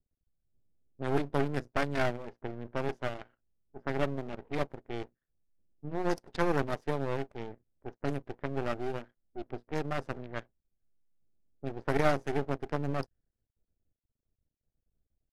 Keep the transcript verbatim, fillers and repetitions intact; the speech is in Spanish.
me vuelvo ahí en España a experimentar esa, esa gran monarquía, porque no he escuchado demasiado eh, que, que España te cambia la vida. Y pues, ¿qué más, amiga? Me gustaría seguir platicando más.